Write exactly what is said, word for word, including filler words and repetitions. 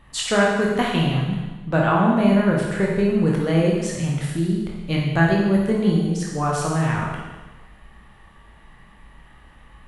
struck with the hand, but all manner of tripping with legs and feet and butting with the knees was allowed.